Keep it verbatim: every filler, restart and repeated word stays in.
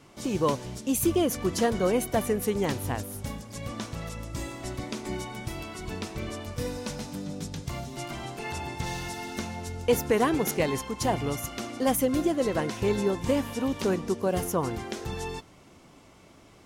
Y sigue escuchando estas enseñanzas. Esperamos que al escucharlos, la semilla del Evangelio dé fruto en tu corazón.